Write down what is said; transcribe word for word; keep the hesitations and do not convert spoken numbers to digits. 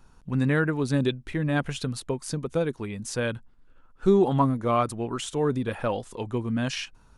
When the narrative was ended, Pir Napishtim spoke sympathetically and said, "Who among the gods will restore thee to health, O Gilgamesh?